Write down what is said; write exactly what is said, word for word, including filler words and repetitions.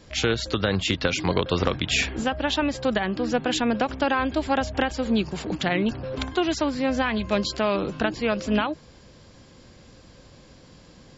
Czy studenci też mogą to zrobić? Zapraszamy studentów, zapraszamy doktorantów oraz pracowników uczelni, którzy są związani bądź to pracujący naukowo.